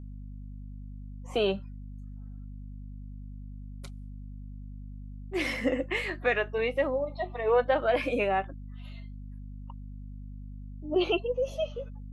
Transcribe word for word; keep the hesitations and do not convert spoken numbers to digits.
Sí, pero tuviste muchas preguntas para llegar.